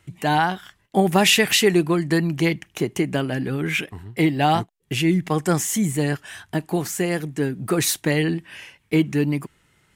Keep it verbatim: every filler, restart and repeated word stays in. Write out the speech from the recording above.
Tard, on va chercher le Golden Gate qui était dans la loge. Mmh. Et là, j'ai eu pendant six heures un concert de gospel et de négociation.